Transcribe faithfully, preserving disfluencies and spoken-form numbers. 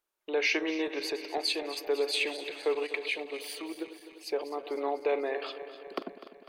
La cheminée de cette ancienne installation de fabrication de soude sert maintenant d'amer.